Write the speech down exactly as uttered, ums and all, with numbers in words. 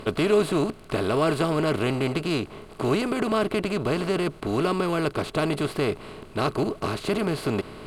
ప్రతిరోజు తెల్లవారుజామున రెండింటికి కోయంబేడు మార్కెట్కి బయలుదేరే పూలమ్మే వాళ్ళ కష్టాన్ని చూస్తే నాకు ఆశ్చర్యం వేస్తుంది.